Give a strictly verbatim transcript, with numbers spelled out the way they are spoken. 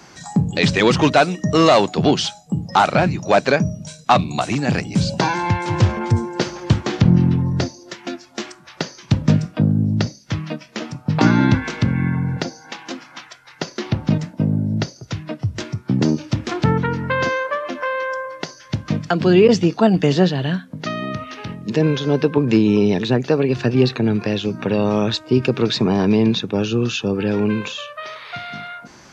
Esteu escoltant L'Autobús, a Ràdio quatre, amb Marina Reyes. Em podries dir quan peses ara? Doncs no t'ho puc dir exacte perquè fa dies que no em peso, però estic aproximadament, suposo, sobre uns